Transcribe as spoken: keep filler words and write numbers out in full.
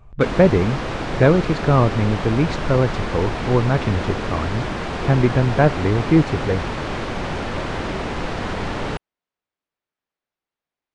But bedding, though it is gardening of the least poetical or imaginative kind, can be done badly or beautifully.